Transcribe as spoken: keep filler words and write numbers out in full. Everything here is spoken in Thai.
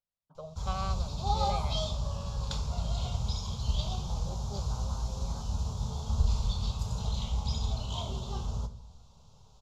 ตรงข้ามมันชื่ออะไรนะรู้สึกอะไรอะ